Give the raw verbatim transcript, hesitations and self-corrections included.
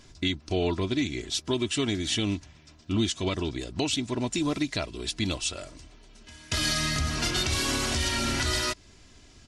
y Paul Rodríguez. Producción y edición Luis Covarrubias. Voz informativa Ricardo Espinosa.